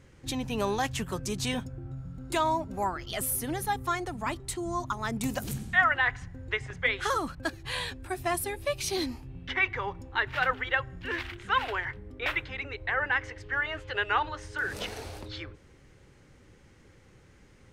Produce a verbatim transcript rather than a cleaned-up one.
anything electrical, did you? Don't worry. As soon as I find the right tool, I'll undo the... Aronnax, this is B. Oh, Professor Fiction. Keiko, I've got a readout somewhere, indicating the Aronnax experienced an anomalous surge. You